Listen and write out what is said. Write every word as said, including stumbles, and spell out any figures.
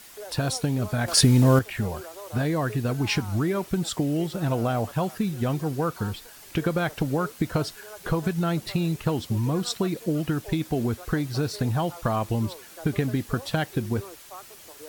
testing a vaccine or a cure. They argue that we should reopen schools and allow healthy younger workers to go back to work because COVID nineteen kills mostly older people with pre-existing health problems who can be protected with